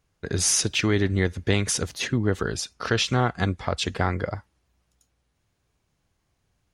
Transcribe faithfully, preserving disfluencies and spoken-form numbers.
It is situated near the banks of two rivers, Krishna and Panchaganga.